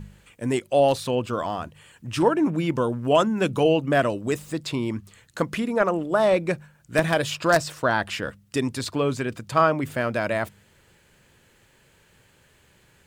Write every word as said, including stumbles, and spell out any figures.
and they all soldier on. Jordan Weber won the gold medal with the team, competing on a leg that had a stress fracture. Didn't disclose it at the time. We found out after.